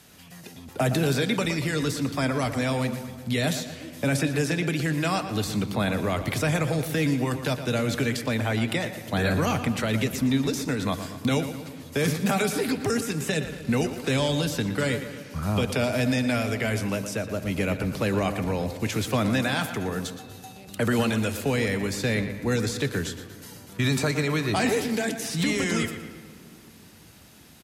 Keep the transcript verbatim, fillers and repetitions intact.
Uh, does anybody here listen to Planet Rock? And they all went, yes. And I said, does anybody here not listen to Planet Rock? Because I had a whole thing worked up that I was going to explain how you get Planet yeah. Rock and try to get some new listeners. And all. Nope. There's not a single person said, nope, they all listen. Great. Wow. But, uh, and then uh, the guys in Let Set let me get up and play rock and roll, which was fun. And then afterwards, everyone in the foyer was saying, where are the stickers? You didn't take any with you? I didn't. I stupidly... You...